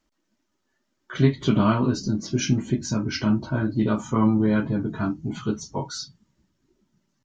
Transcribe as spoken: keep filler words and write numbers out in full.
Click-to-Dial ist inzwischen fixer Bestandteil jeder Firmware der bekannten Fritzbox.